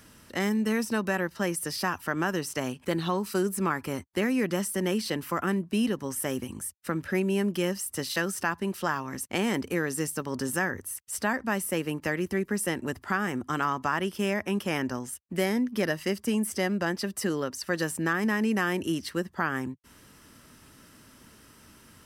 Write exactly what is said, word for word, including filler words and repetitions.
And there's no better place to shop for Mother's Day than Whole Foods Market. They're your destination for unbeatable savings, from premium gifts to show-stopping flowers and irresistible desserts. Start by saving thirty-three percent with Prime on all body care and candles. Then get a fifteen-stem bunch of tulips for just nine ninety-nine each with Prime.